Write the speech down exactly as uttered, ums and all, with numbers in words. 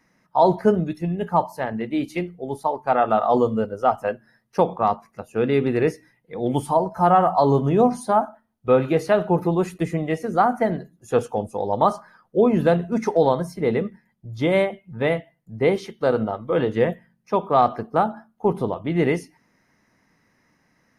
halkın bütününü kapsayan dediği için ulusal kararlar alındığını zaten çok rahatlıkla söyleyebiliriz. E, ulusal karar alınıyorsa bölgesel kurtuluş düşüncesi zaten söz konusu olamaz. O yüzden üç olanı silelim. C ve D şıklarından böylece çok rahatlıkla kurtulabiliriz.